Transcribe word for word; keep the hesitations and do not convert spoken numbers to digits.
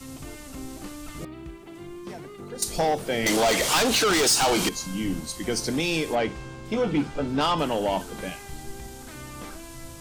Yeah, the Chris Paul thing, like, I'm curious how he gets used, because to me, like, he would be phenomenal off the bench.